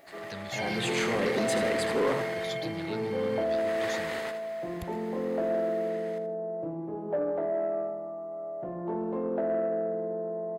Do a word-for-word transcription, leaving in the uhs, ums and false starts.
And let's try Internet Explorer.